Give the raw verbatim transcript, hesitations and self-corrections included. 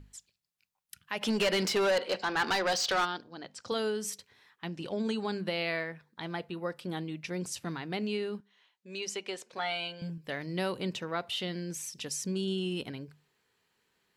I can get into it if I'm at my restaurant when it's closed. I'm the only one there. I might be working on new drinks for my menu. Music is playing. There are no interruptions, just me and